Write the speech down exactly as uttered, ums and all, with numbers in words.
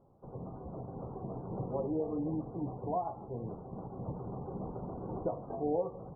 What do you ever use these slots in? Stuff for?